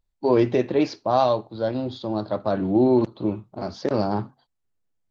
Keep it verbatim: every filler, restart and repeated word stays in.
Pô, e ter três palcos, aí um som atrapalha o outro, ah, sei lá.